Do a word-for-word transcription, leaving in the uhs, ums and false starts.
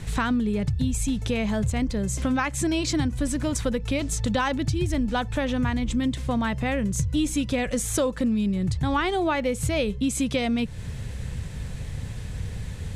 family at E C Care Health Centers. From vaccination and physicals for the kids to diabetes and blood pressure management for my parents, E C Care is so convenient. Now I know why they say E C Care make